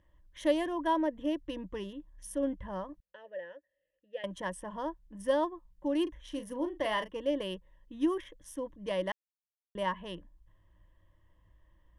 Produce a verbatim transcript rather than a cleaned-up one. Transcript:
क्षयरोगामध्ये पिंपळी, सुंठ, आवळा यांच्यासह जव, कुळीथ शिजवून तयार केलेले यूष सूप द्यायला सांगितले आहे.